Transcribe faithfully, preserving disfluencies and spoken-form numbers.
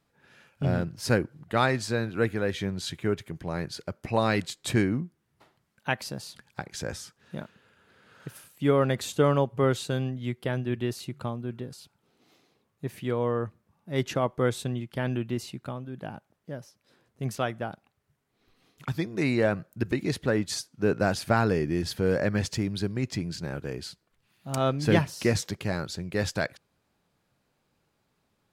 Mm. Um, so guides and regulations, security compliance applied to access. Access. Yeah. If you're an external person, you can do this, you can't do this. If you're H R person, you can do this, you can't do that. Yes, things like that. I think the um, the biggest place that that's valid is for M S Teams and meetings nowadays. Um, so yes. guest accounts and guest access.